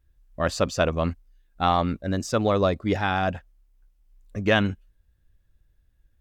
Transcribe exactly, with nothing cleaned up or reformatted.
or a subset of them. Um, and then similar, like we had, again,